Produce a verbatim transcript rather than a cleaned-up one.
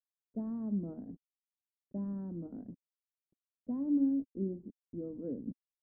kamer, kamer. Kamer is your room.